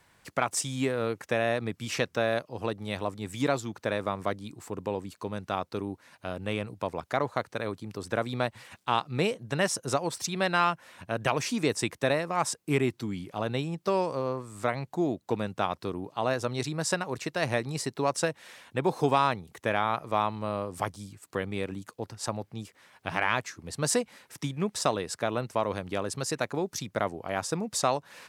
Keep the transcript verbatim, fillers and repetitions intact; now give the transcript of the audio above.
prací, které mi píšete ohledně hlavně výrazů, které vám vadí u fotbalových komentátorů, nejen u Pavla Karocha, kterého tímto zdravíme. A my dnes zaostříme na další věci, které vás iritují, ale není to v ranku komentátorů, ale zaměříme se na určité herní situace nebo chování, která vám vadí v Premier League od samotných hráčů. My jsme si v týdnu psali s Karlem Tvarohem, dělali jsme si takovou přípravu a já jsem mu psal,